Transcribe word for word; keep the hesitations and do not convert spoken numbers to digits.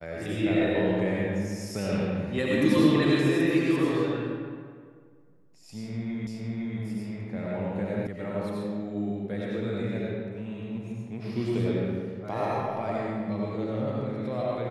É, esse cara é louco, é insano. E é E muito louco que ele é muito silencioso, né? Sim, sim, sim, cara. O maluco querendo quebrar o pé de bananeira com um, um chute, tá ligado? Pá, pá, e o bagulho.